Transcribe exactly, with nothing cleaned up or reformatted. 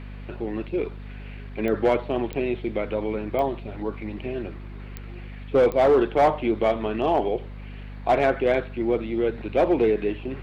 in the two. And they're bought simultaneously by Doubleday and Ballantine, working in tandem. So if I were to talk to you about my novel, I'd have to ask you whether you read the Doubleday edition